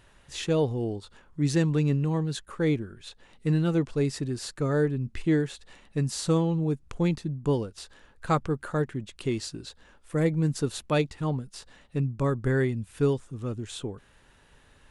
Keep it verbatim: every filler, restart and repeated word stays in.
shell holes resembling enormous craters. In another place it is scarred and pierced and sewn with pointed bullets, copper cartridge cases, fragments of spiked helmets, and barbarian filth of other sorts.